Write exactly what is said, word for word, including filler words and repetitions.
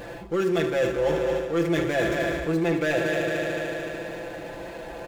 Where's my bed, bro? Where's my bed? Where's my bed?